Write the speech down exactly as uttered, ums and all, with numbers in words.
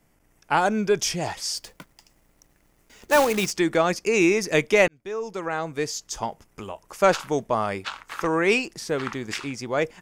And a chest. Now what we need to do, guys, is, again, build around this top block. First of all, by three, so we do this easy way.